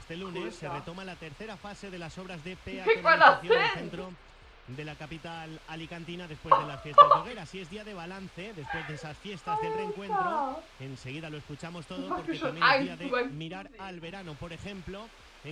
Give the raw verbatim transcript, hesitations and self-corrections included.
Este lunes se retoma la tercera fase de las obras de peatonalización del centro de la capital alicantina después de las fiestas de hogueras. Y es día de balance después de esas fiestas del reencuentro. Enseguida lo escuchamos todo porque también es día de mirar al verano. Por ejemplo,